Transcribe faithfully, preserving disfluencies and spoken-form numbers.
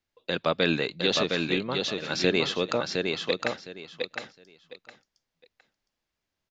el papel de Josef Filman en la serie sueca, serie sueca,